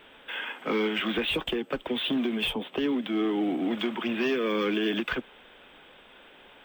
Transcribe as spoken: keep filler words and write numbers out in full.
Euh, je vous assure qu'il n'y avait pas de consigne de méchanceté ou de, ou, ou de briser euh, les, les traits